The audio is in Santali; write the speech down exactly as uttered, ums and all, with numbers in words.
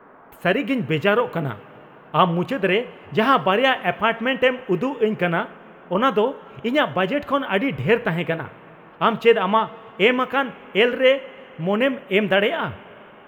ᱥᱟᱹᱨᱤᱜᱤᱧ ᱵᱮᱡᱟᱨᱚᱜ ᱠᱟᱱᱟ, ᱟᱢ ᱢᱩᱪᱟᱹᱫ ᱨᱮ ᱡᱟᱦᱟᱸ ᱵᱟᱨᱭᱟ ᱮᱯᱟᱨᱴᱢᱮᱱᱴ ᱮᱢ ᱩᱫᱩᱜ ᱟᱹᱧ ᱠᱟᱱᱟ ᱚᱱᱟ ᱫᱚ ᱤᱧᱟᱹᱜ ᱵᱟᱡᱮᱴ ᱠᱷᱚᱱ ᱟᱹᱰᱤ ᱰᱷᱮᱨ ᱛᱟᱦᱮᱸ ᱠᱟᱱᱟ ᱾ ᱟᱢ ᱪᱮᱫ ᱟᱢᱟᱜ ᱮᱢ ᱟᱠᱟᱱ ᱮᱞ ᱨᱮ ᱢᱚᱱᱮᱢ ᱮᱢ ᱫᱟᱲᱮᱭᱟᱜᱼᱟ ?